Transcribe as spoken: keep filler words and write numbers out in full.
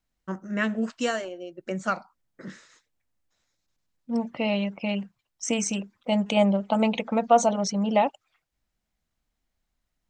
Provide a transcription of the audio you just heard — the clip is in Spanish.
Me angustia de, de- de pensar. Ok, ok. Sí, sí, te entiendo. También creo que me pasa algo similar.